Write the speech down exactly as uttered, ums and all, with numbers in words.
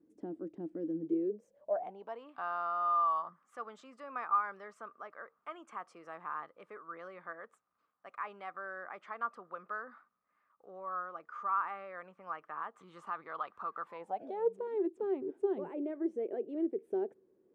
tougher, tougher than the dudes or anybody. Oh, so when she's doing my arm, there's some, like, or any tattoos I've had, if it really hurts, like, I never, I try not to whimper or, like, cry or anything like that. You just have your, like, poker face, like, yeah, it's fine, it's fine, it's fine. Well, I never say, like, even if it sucks,